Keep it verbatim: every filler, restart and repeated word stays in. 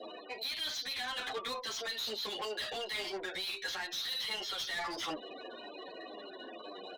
Jedes vegane Produkt, das Menschen zum Umdenken bewegt, ist ein Schritt hin zur Stärkung von